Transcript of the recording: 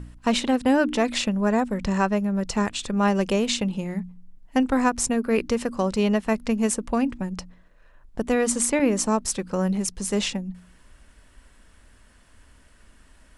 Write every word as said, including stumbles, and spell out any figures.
I should have no objection whatever to having him attached to my legation here, and perhaps no great difficulty in effecting his appointment, but there is a serious obstacle in his position.